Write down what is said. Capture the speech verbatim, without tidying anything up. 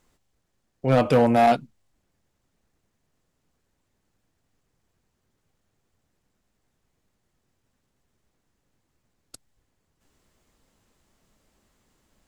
We're not doing that.